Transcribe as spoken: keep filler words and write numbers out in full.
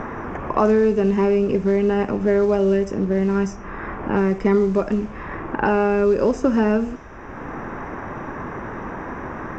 other than having a very nice, very well lit and very nice uh, camera button. Uh, we also have